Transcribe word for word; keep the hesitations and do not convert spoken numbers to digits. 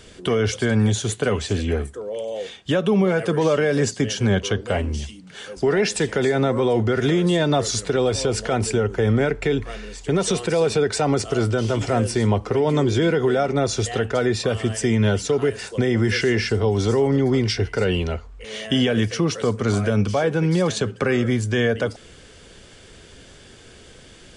Тое, што ён не сустрэўся з ёй. Я думаю, гэта было рэалістычнае чаканне. Урэшце, калі яна была ў Берліне, яна сустрэлася з канцлеркай Меркель, яна сустрэлася таксама з прэзідэнтам Францыі Макронам, з ёй рэгулярна сустракаліся афіцыйныя асобы найвышэйшага ўзроўню ў іншых краінах. І я лічу, што прэзідэнт Байден меўся б праявіць да яе так